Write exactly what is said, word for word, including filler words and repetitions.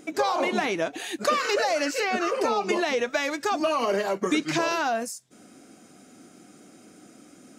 Call me later. Call me later, Shannon. Call me later, baby. Come on. Lord have mercy. Because